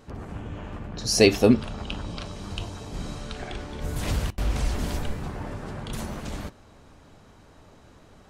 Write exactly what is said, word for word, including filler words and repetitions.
to save them.